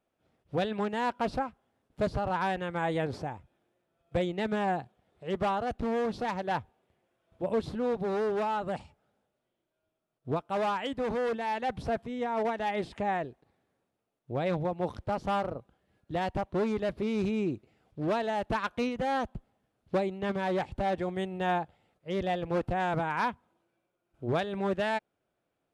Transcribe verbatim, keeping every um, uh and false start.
والمناقشة فسرعان ما ينساه، بينما عبارته سهلة وأسلوبه واضح وقواعده لا لبس فيها ولا إشكال، وهو مختصر لا تطويل فيه ولا تعقيدات، وإنما يحتاج منا إلى المتابعة والمذاكرة.